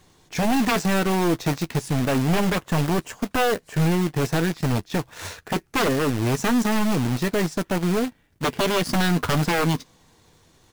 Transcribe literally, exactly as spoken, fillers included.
주미대사로 재직했습니다. 이명박 정부 초대 주미대사를 지냈죠. 그때 예산 사용에 문제가 있었다고요? 네, 케이비에스는 감사원이